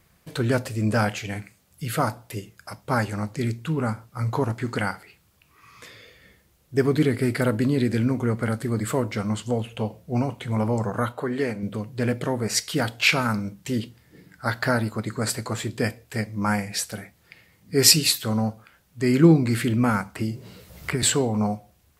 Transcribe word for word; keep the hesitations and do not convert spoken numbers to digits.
Letto gli atti d'indagine, i fatti appaiono addirittura ancora più gravi. Devo dire che i carabinieri del nucleo operativo di Foggia hanno svolto un ottimo lavoro raccogliendo delle prove schiaccianti a carico di queste cosiddette maestre. Esistono dei lunghi filmati che sono